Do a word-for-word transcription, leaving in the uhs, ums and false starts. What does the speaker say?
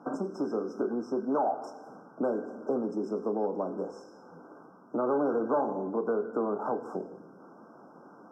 teaches us that we should not make images of the Lord like this. Not only are they wrong, but they're, they're unhelpful.